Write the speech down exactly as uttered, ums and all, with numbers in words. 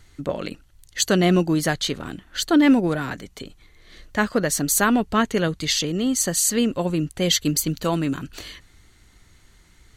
boli, što ne mogu izaći van, što ne mogu raditi. Tako da sam samo patila u tišini sa svim ovim teškim simptomima.